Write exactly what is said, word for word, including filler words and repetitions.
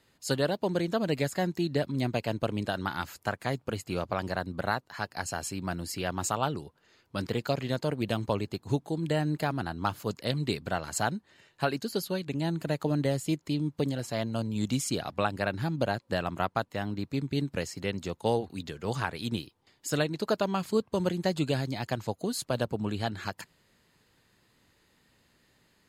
Saudara, pemerintah menegaskan tidak menyampaikan permintaan maaf terkait peristiwa pelanggaran berat hak asasi manusia masa lalu. Menteri Koordinator Bidang Politik Hukum dan Keamanan Mahfud M D beralasan, hal itu sesuai dengan rekomendasi tim penyelesaian non-yudisial pelanggaran H A M berat dalam rapat yang dipimpin Presiden Joko Widodo hari ini. Selain itu, kata Mahfud, pemerintah juga hanya akan fokus pada pemulihan hak